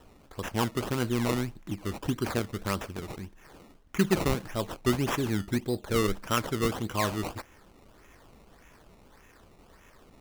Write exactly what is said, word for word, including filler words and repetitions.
plus one percent of your money equals two percent for controversy. two percent helps businesses and people pay with controversy causes